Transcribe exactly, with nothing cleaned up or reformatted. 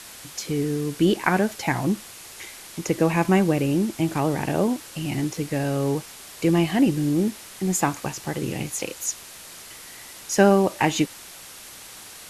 to be out of town and to go have my wedding in Colorado and to go do my honeymoon in the southwest part of the United States. So as you